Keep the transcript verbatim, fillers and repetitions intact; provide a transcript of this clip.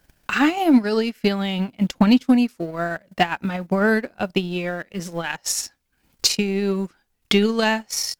I am really feeling in twenty twenty-four that my word of the year is less. To do less,